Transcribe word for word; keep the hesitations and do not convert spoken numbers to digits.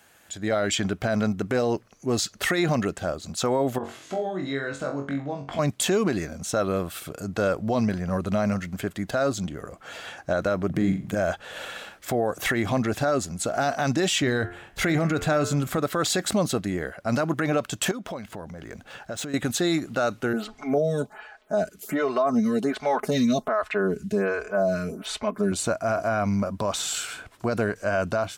To the Irish Independent, the bill was three hundred thousand. So over four years, that would be one point two million instead of the one million or the nine hundred fifty thousand euro. Uh, that would be uh, for three hundred thousand. So, uh, and this year, three hundred thousand for the first six months of the year. And that would bring it up to two point four million. Uh, so you can see that there's more Uh, fuel laundering, or at least more cleaning up after the uh, smugglers, uh, um, but whether uh, that